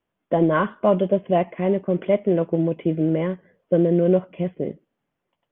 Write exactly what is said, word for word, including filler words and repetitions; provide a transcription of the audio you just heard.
Danach baute das Werk keine kompletten Lokomotiven mehr, sondern nur noch Kessel.